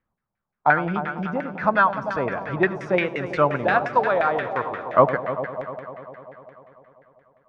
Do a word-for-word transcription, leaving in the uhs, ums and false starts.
I mean, he, he didn't come out and say that. He didn't say it in so many words. That's the way I interpret it. Okay. okay.